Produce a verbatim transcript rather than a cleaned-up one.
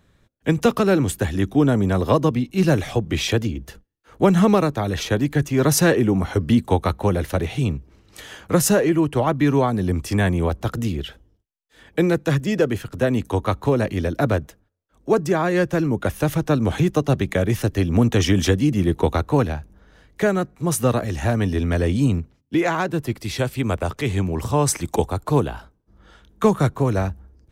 انتقل المستهلكون من الغضب إلى الحب الشديد، وانهمرت على الشركة رسائل محبي كوكاكولا الفرحين، رسائل تعبر عن الامتنان والتقدير. إن التهديد بفقدان كوكاكولا إلى الأبد والدعاية المكثفة المحيطة بكارثة المنتج الجديد لكوكاكولا كانت مصدر إلهام للملايين لإعادة اكتشاف مذاقهم الخاص لكوكاكولا. كوكاكولا